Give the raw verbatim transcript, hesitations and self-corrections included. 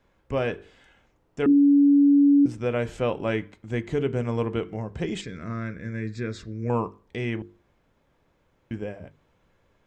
But there were that I felt like they could have been a little bit more patient on, and they just weren't able to do that.